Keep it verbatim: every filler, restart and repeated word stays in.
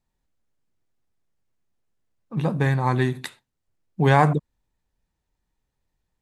لا باين عليك. ويعدي.